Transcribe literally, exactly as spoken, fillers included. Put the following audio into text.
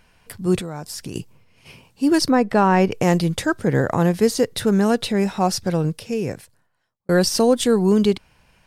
Budorovsky. He was my guide and interpreter on a visit to a military hospital in Kiev, where a soldier wounded